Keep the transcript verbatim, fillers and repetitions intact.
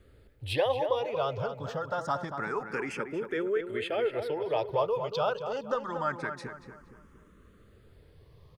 જ્યાં હું મારી રાંધણ કુશળતા સાથે પ્રયોગ કરી શકું તેવું એક વિશાળ રસોડું રાખવાનો વિચાર એકદમ રોમાંચક છે.